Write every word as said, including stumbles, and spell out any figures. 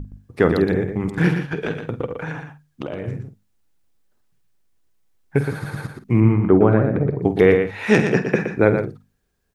kiểu như thế. Ừ. Đấy. Ừ, đúng rồi đấy. Đấy, ok. Dạ,